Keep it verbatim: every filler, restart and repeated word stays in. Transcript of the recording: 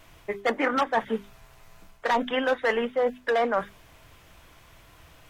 sentirnos así, tranquilos, felices, plenos.